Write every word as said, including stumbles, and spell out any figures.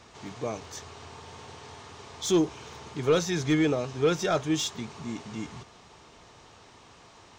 be banked. So the velocity is given us, the velocity at which the, the, the